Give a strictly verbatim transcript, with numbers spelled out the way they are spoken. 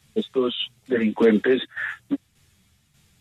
estos delincuentes